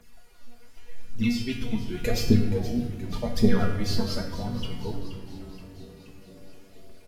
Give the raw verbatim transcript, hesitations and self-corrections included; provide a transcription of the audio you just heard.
dix-huit route de Castelmoron, trente et un, huit cent cinquante, Meaux